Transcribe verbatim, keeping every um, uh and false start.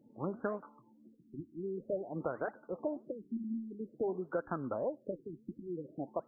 हुन्छ यो चाहिँ अन्तर्गत एकै किसिमले टोली गठन भए त्यसै सिक्ने